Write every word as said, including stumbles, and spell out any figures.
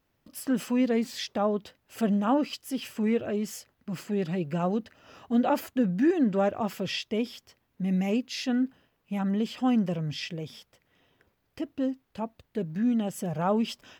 vor eis staut, vernaucht sich vor eis, bevor hij gaut, und auf de Bühn dort aufstecht, mit Mädchen, jamlich heunderem schlecht. Tippel, tapp, de Bühne se raucht,